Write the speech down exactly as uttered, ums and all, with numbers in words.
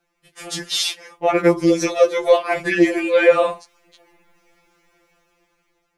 말을 끊어져가지고 안 들리는 거야.